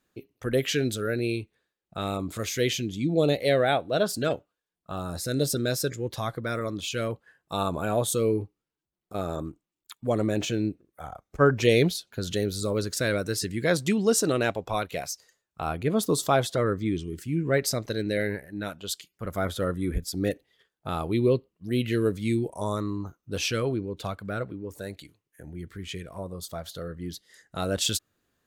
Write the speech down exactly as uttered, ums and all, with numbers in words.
predictions or any um, frustrations you want to air out, let us know. Uh, send us a message. We'll talk about it on the show. Um, I also um, want to mention uh, per James, because James is always excited about this. If you guys do listen on Apple Podcasts, uh, give us those five-star reviews. If you write something in there and not just put a five-star review, hit submit. Uh, we will read your review on the show. We will talk about it. We will thank you. And we appreciate all those five-star reviews. Uh, that's just